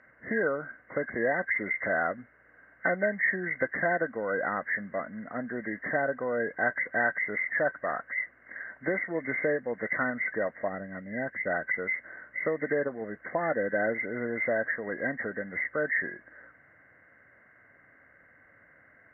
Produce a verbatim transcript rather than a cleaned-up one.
Here, click the Axes tab, and then choose the Category option button under the Category X-axis checkbox. This will disable the timescale plotting on the X-axis, so the data will be plotted as it is actually entered in the spreadsheet.